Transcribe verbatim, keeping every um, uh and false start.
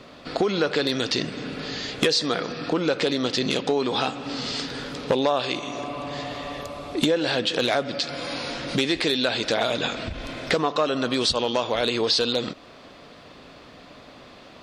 كل كلمة يسمع كل كلمة يقولها. والله يلهج العبد بذكر الله تعالى كما قال النبي صلى الله عليه وسلم: